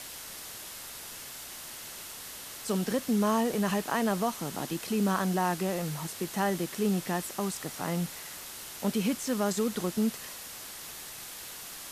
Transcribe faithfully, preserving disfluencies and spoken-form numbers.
Zum dritten Mal innerhalb einer Woche war die Klimaanlage im Hospital de Clínicas ausgefallen und die Hitze war so drückend,